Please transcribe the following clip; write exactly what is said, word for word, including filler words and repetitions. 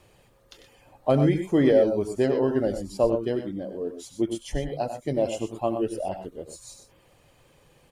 Henri Curiel was there organizing solidarity networks, which trained African National Congress activists.